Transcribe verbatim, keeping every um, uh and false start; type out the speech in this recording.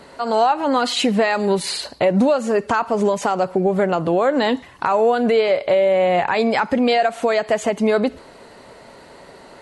nova, nós tivemos é, duas etapas lançadas com o governador, né? Onde é, a, a primeira foi até sete mil habitantes.